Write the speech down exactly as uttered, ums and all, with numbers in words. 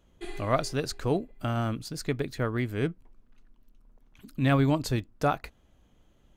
Alright, so that's cool. Um, so let's go back to our reverb. Now we want to duck